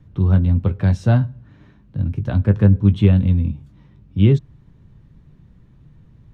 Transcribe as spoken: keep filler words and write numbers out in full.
Tuhan yang perkasa, dan kita angkatkan pujian ini. Yesus